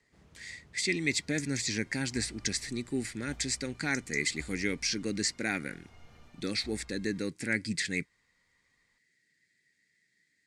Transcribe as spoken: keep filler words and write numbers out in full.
Chcieli mieć pewność, że każdy z uczestników ma czystą kartę, jeśli chodzi o przygody z prawem. Doszło wtedy do tragicznej